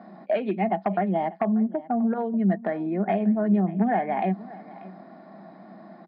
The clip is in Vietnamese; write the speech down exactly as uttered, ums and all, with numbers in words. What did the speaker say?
Ý gì nói là không phải là không có solo nhưng mà tùy vô em thôi, nhưng mà vấn đề là em